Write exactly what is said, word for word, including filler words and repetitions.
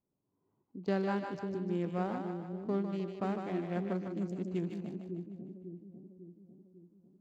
Jalan Istimewa, Colney Park, and Raffles Institution.